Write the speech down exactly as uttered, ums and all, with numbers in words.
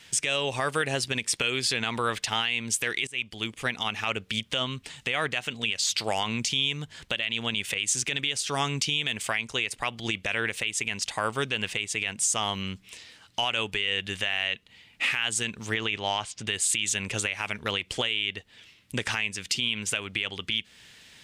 Go. Harvard has been exposed a number of times. There is a blueprint on how to beat them. They are definitely a strong team, but anyone you face is going to be a strong team. And frankly, it's probably better to face against Harvard than to face against some auto bid that hasn't really lost this season because they haven't really played the kinds of teams that would be able to beat